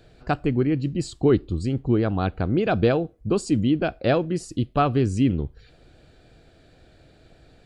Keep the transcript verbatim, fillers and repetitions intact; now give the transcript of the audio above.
Categoria de biscoitos inclui a marca Mirabel, Doce Vida, Elbis e Pavesino.